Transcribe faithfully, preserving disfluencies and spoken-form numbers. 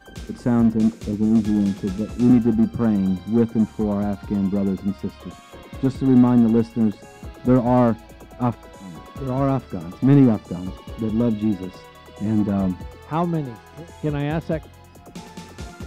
It sounds an, as an easy answer, but we need to be praying with and for our Afghan brothers and sisters. Just to remind the listeners, there are Af there are Afghans, many Afghans that love Jesus. And um, how many? Can I ask that?